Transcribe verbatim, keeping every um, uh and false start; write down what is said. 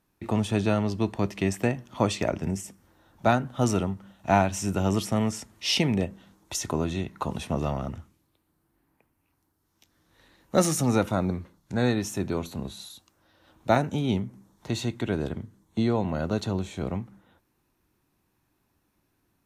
Konuşacağımız bu podcast'e hoş geldiniz. Ben hazırım. Eğer siz de hazırsanız şimdi psikoloji konuşma zamanı. Nasılsınız efendim? Neler hissediyorsunuz? Ben iyiyim. Teşekkür ederim. İyi olmaya da çalışıyorum.